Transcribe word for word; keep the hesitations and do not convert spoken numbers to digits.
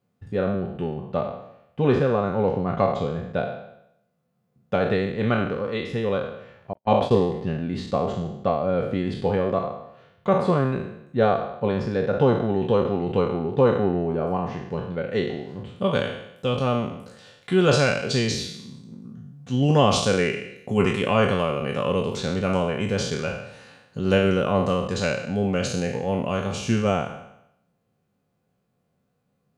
vielä muuttuu, mutta tuli sellainen olo, kun mä katsoin, että tai tein, en mä nyt, ei, se ei ole absoluuttinen listaus, mutta ö, fiilispohjalta katsoin ja olin silleen, että toi kuuluu, toi kuuluu, toi kuuluu, toi kuuluu ja One Trick Point Never ei kuulunut. Okei, okay. tota, kyllä se siis lunasteli kuitenkin aika lailla niitä odotuksia, mitä mä olin itse sille levylle antanut ja se mun mielestä niin kuin on aika syvä